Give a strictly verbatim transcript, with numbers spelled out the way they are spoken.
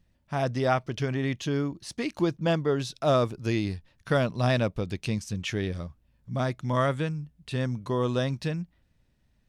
had the opportunity to speak with members of the current lineup of the Kingston Trio, Mike Marvin, Tim Gore-Langton,